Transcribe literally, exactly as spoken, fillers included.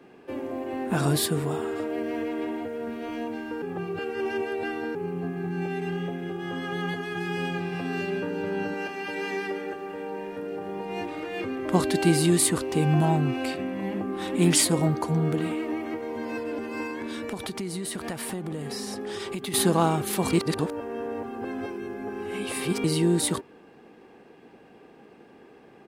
à recevoir. Porte tes yeux sur tes manques et ils seront comblés. Porte tes yeux sur ta faiblesse et tu seras fort. Et fixe tes yeux sur